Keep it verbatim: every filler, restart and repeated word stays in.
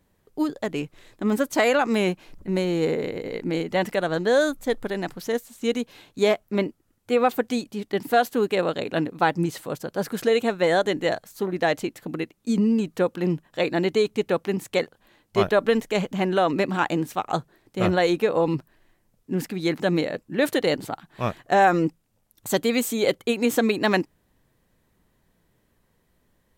ud af det. Når man så taler med, med, med danskere, der har været med tæt på den her proces, så siger de, ja, men det var fordi, de, den første udgave af reglerne var et misfoster. Der skulle slet ikke have været den der solidaritetskomponent inde i Dublin-reglerne. Det er ikke det, Dublin skal. Det Nej. Dublin skal handle om, hvem har ansvaret. Det ja. handler ikke om, nu skal vi hjælpe dig med at løfte det ansvar. Um, så det vil sige, at egentlig så mener man,